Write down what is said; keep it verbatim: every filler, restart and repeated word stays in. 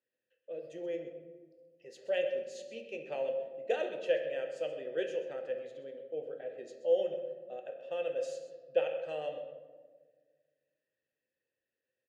uh, doing his Franklin Speaking column. You've got to be checking out some of the original content he's doing over at his own uh, eponymous dot com